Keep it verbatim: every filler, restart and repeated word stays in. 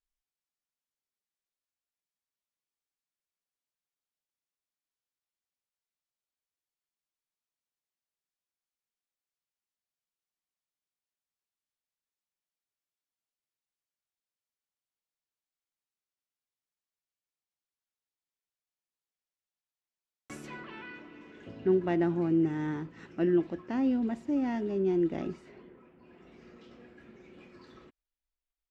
Nung panahon na malulungkot tayo, masaya, ganyan guys.